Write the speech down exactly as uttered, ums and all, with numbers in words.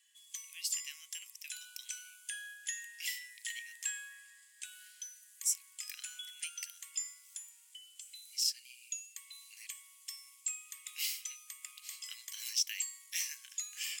無理して電話出なくてよかったのに。ありがとう。そっか、でもいいか。一緒に寝る。あ、また話したい。